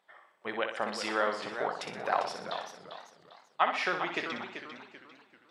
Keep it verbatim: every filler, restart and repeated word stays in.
We went from zero to fourteen thousand. I'm sure we could do